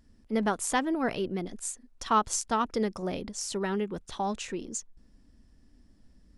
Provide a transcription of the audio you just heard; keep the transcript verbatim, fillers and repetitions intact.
In about seven or eight minutes, Top stopped in a glade surrounded with tall trees.